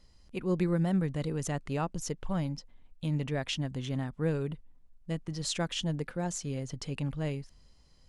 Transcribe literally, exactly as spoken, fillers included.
It will be remembered that it was at the opposite point, in the direction of the Genappe road, that the destruction of the cuirassiers had taken place.